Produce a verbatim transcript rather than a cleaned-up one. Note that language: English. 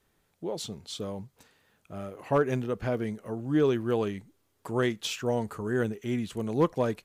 Wilson. So uh, Hart ended up having a really, really great, strong career in the eighties when it looked like